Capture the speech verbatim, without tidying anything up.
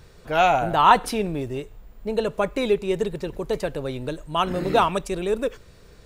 இந்த ஆட்சியின் மீது நீங்கள் பட்டியலிட்டு எதிர்க்கட்சிகள் குற்றச்சாட்டு வையுங்கள். மாண்புமிகு அமைச்சரிலிருந்து